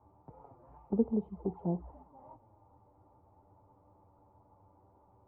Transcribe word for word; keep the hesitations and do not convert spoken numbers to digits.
выключи сейчас